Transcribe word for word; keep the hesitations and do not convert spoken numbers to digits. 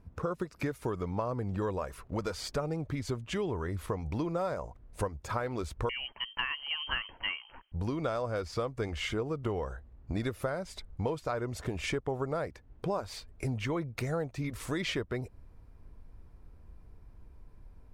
Perfect gift for the mom in your life with a stunning piece of jewelry from Blue Nile. From timeless pearls. Blue Nile has something she'll adore. Need it fast? Most items can ship overnight. Plus, enjoy guaranteed free shipping